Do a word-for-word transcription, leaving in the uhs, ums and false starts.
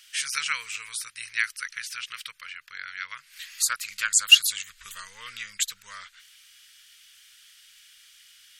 się zdarzało, że w ostatnich dniach jakaś straszna wtopa się pojawiała. W ostatnich dniach zawsze coś wypływało. Nie wiem, czy to była